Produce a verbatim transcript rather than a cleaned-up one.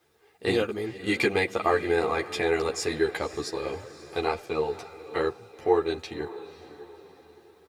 And you know what I mean? You could make the argument like, Tanner, let's say your cup was low and I filled or poured into your